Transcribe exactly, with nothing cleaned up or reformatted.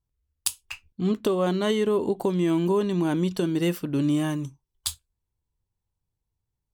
Mto wa Nile uko miongoni mwa mito mirefu duniani.